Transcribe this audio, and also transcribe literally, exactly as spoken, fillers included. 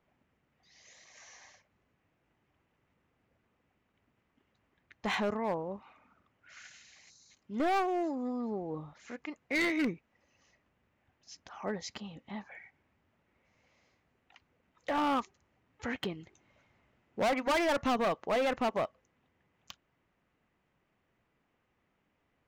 The hero. No! Freaking A! It's the hardest game ever. Oh, freaking. Why, why do you gotta pop up? Why do you gotta pop up?